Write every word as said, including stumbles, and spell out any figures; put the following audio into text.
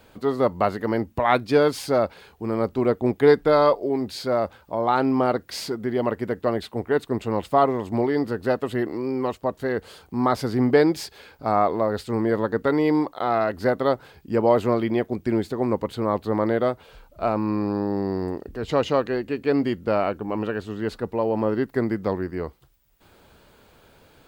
De, bàsicament platges, una natura concreta, uns landmarks, diríem, arquitectònics concrets, com són els faros, els molins, etcètera. O sigui, no es pot fer masses invents, la gastronomia és la que tenim, etcètera. Llavors, una línia continuista, com no pot ser d'una altra manera. Um, que això, això, què, què, què hem dit, de, a més aquests dies que plou a Madrid, què hem dit del vídeo?